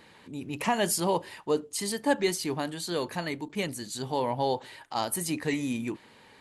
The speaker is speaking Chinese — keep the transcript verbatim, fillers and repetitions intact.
你你看了之后，我其实特别喜欢，就是我看了一部片子之后，然后啊、呃自己可以有